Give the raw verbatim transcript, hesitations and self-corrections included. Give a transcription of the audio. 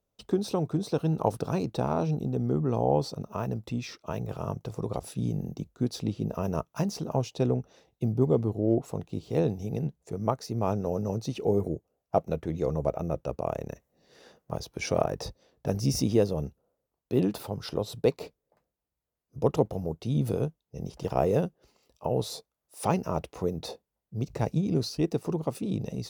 Die Künstler und Künstlerinnen auf drei Etagen in dem Möbelhaus an einem Tisch eingerahmte Fotografien, die kürzlich in einer Einzelausstellung im Bürgerbüro von Kirchhellen hingen, für maximal neunundneunzig Euro. Hab natürlich auch noch was anderes dabei, ne? Weiß Bescheid. Dann siehst du hier so ein Bild vom Schloss Beck, Bottroper Motive, nenne ich die Reihe, aus Fine Art Print mit K I illustrierte Fotografien. Ey, ist